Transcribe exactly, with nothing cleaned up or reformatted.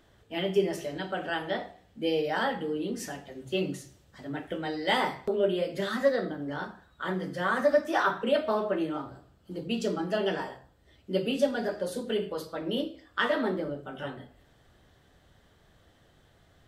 எனர்ஜினஸ்ல என்ன பண்றாங்க? they are doing certain things. அது மட்டுமல்ல, உங்களுடைய ஜாதகம் இருந்தா அந்த ஜாதகத்தை அப்படியே பவர் பண்ணிடுவாங்க இந்த பீஜ மந்திரங்களால. இந்த பீஜ மந்திரத்தை சூப்பர் இம்போஸ் பண்ணி அதை மந்திரம் பண்றாங்க.